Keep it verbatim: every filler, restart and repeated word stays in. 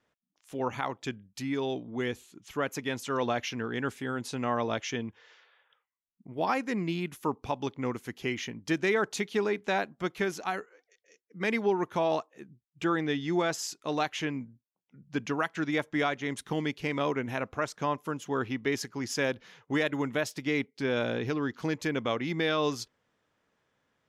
for how to deal with threats against our election or interference in our election. Why the need for public notification? Did they articulate that? Because I, many will recall during the U S election, the director of the F B I, James Comey, came out and had a press conference where he basically said we had to investigate uh, Hillary Clinton about emails.